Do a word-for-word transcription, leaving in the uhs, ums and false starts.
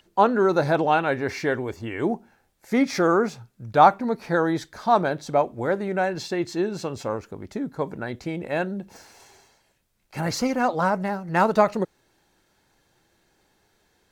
under the headline I just shared with you, features Doctor Makari's comments about where the United States is on SARS CoV two, COVID nineteen, and can I say it out loud now? Now that Doctor